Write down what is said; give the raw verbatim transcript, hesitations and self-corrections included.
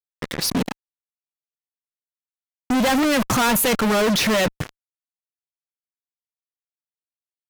We definitely have classic road trip